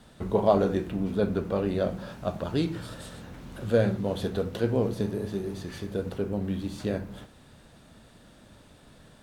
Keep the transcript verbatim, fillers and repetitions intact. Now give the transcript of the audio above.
Le choral des Toulousains de Paris à, à Paris. Enfin, bon, c'est un très bon, c'est, c'est, c'est un très bon musicien.